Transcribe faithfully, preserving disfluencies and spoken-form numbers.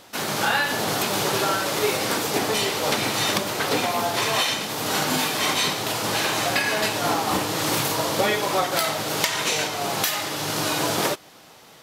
Poi